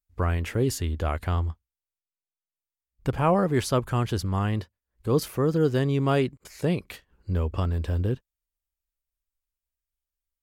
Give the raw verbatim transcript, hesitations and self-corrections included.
brian tracy dot com. The power of your subconscious mind goes further than you might think, no pun intended.